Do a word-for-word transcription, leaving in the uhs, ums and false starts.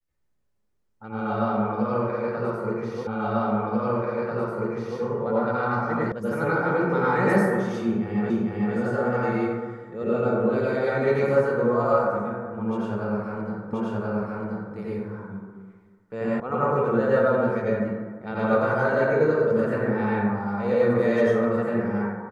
انا مقرر كده كده ادخل الجيش، انا مقرر كده كده ادخل الجيش، وانا هتسجن. بس انا اتعاملت مع ناس وحشين، يعني يعني مثلا بقى ايه، يقول لك بقول لك يعني ليه كذا دلوقتي، فاهم؟ وانا شغال لك انت، وانا شغال لك انت ليه يا حبيبي؟ فاهم؟ وانا كنت بدأت بقى من الحاجات دي، يعني لو كان حد قال كده كنت بتخانق معاه، ما هي ما فيهاش، ولا بتخانق معاه.